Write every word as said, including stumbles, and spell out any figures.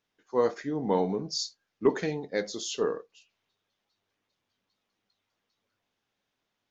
for a few moments, looking at the shirt.